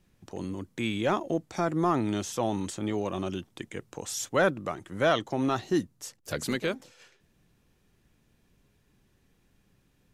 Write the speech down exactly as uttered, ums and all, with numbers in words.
på Nordea och Per Magnusson, senioranalytiker på Swedbank. Välkomna hit. Tack så mycket.